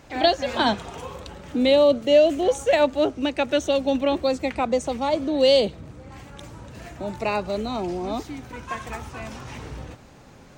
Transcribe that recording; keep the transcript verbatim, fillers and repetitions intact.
Aproximar. Meu Deus do céu, como é que a pessoa comprou uma coisa que a cabeça vai doer? Comprava não, ó. O chifre tá crescendo.